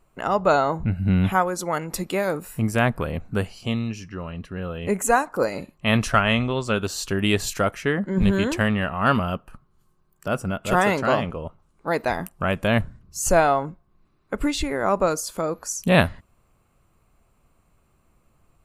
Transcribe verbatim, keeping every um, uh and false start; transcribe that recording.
elbow, mm-hmm. how is one to give? Exactly. The hinge joint, really. Exactly. And triangles are the sturdiest structure. Mm-hmm. And if you turn your arm up, that's, an, that's triangle. a triangle. Right there. Right there. So, appreciate your elbows, folks. Yeah.